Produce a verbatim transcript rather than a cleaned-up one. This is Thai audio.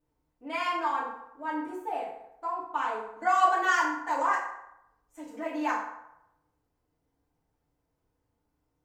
แน่นอนวันพิเศษต้องไปรอมานานแต่ว่าใส่ชุดอะไรดีอะ